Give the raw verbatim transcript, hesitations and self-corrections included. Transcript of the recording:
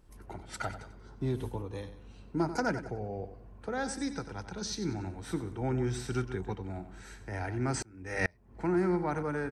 このスカイというところで、まあかなりこう、トライアスリートだったら新しいものをすぐ導入するということも、えー、ありますんで、この辺は我々